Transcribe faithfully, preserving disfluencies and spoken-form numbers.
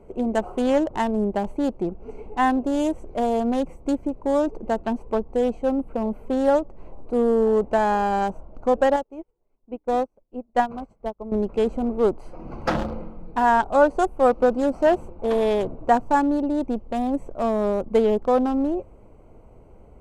in the field and in the city, and this uh, makes difficult the transportation from field to the cooperative because it damages the communication routes. Uh, also for producers, uh, the family depends on their economy